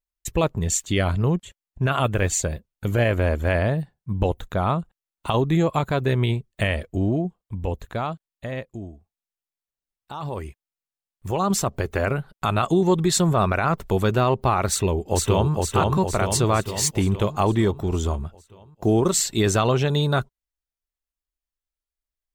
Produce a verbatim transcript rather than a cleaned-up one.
splatne stiahnuť na adrese w w w bodka audioakademy bodka e u bodka e u. Ahoj, volám sa Peter a na úvod by som vám rád povedal pár slov o tom, o tom ako o pracovať tom, s týmto audiokurzom. Kurz je založený na